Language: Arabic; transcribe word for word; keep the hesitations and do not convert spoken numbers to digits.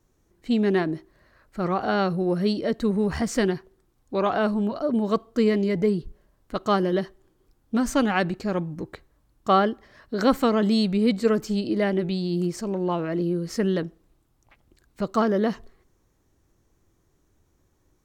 في منامه فرآه وهيئته حسنة ورآه مغطيا يديه فقال له: ما صنع بك ربك؟ قال: غفر لي بهجرتي إلى نبيه صلى الله عليه وسلم. فقال له: